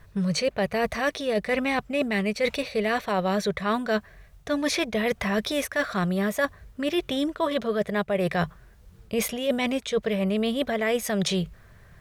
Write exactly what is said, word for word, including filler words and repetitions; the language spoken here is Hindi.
मुझे पता था कि अगर मैं अपने मैनेजर के खिलाफ आवाज उठाऊंगा, तो मुझे डर था कि इसका खामियाजा मेरी टीम को ही भुगतना पड़ेगा, इसलिए मैंने चुप रहने में ही भलाई समझी।